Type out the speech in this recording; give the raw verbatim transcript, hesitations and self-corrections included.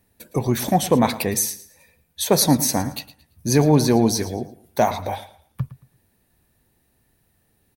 rue François Marquès, soixante-cinq, zéro zéro zéro, Tarbes